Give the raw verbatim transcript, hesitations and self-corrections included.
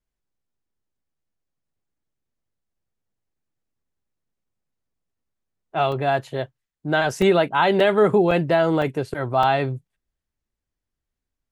Oh, gotcha. Now, see, like I never went down like the survive